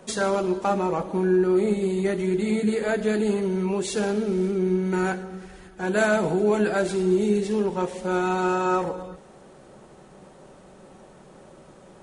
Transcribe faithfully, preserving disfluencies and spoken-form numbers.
والقمر كل يجري لأجل مسمى ألا هو العزيز الغفار.